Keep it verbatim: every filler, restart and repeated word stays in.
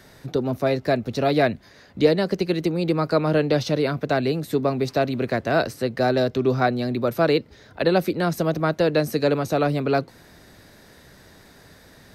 untuk memfailkan perceraian. Diana ketika ditemui di Mahkamah Rendah Syariah Petaling, Subang Bestari berkata segala tuduhan yang dibuat Farid adalah fitnah semata-mata dan segala masalah yang berlaku